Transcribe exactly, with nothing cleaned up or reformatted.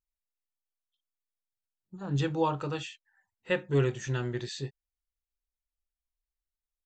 Bence bu arkadaş hep böyle düşünen birisi.